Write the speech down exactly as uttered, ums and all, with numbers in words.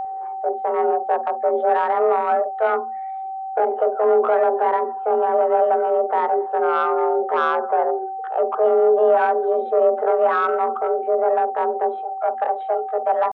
situazione è iniziata a peggiorare molto, perché comunque le operazioni a livello militare sono aumentate e quindi oggi ci ritroviamo con più dell'ottantacinque per cento della